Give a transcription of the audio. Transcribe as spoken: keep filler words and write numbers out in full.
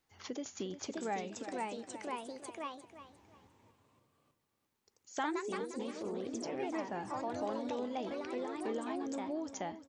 for the seed to grow. Some seeds may fall into a river, pond or lake, relying on the water